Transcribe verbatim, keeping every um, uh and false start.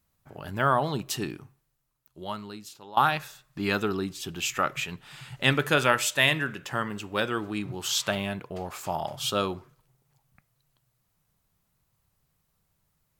And there are only two. One leads to life, the other leads to destruction. And because our standard determines whether we will stand or fall. So